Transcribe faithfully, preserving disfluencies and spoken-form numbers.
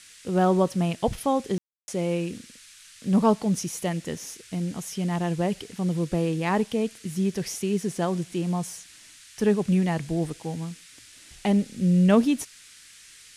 Wel, wat mij opvalt, is dat zij nogal consistent is. En als je naar haar werk van de voorbije jaren kijkt, zie je toch steeds dezelfde thema's terug opnieuw naar boven komen. En nog iets,